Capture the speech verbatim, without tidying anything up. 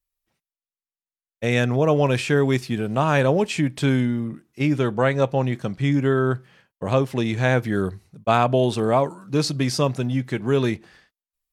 And what I want to share with you tonight, I want you to either bring up on your computer, or hopefully you have your Bibles, or I'll, this would be something you could really